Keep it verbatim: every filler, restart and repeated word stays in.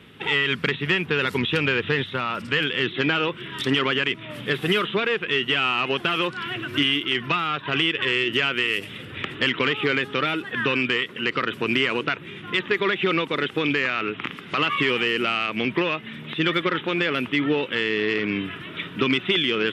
El presidente de la Comisión de Defensa del eh, Senado, señor Ballarí. El señor Suárez eh, ya ha votado y, y va a salir eh, ya de el colegio electoral donde le correspondía votar. Este colegio no corresponde al Palacio de la Moncloa, sino que corresponde al antiguo eh, domicilio del